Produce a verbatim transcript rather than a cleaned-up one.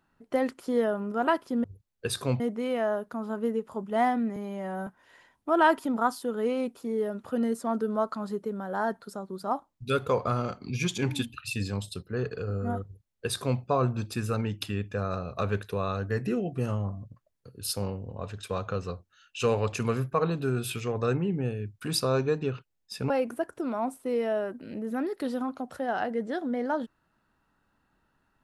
tel qui, euh, voilà, qui Est-ce qu'on m'aidait euh, quand j'avais des problèmes et euh, voilà, qui me rassurait, qui euh, prenait soin de moi quand j'étais malade, tout ça, tout ça. D'accord. Un- juste une petite précision, s'il te plaît. Ouais. Euh, est-ce qu'on parle de tes amis qui étaient à- avec toi à Agadir ou bien ils sont avec toi à Casa? Genre, tu m'avais parlé de ce genre d'amis, mais plus à Agadir. Sinon, Ouais, exactement. C'est euh, des amis que j'ai rencontrés à Agadir, mais là,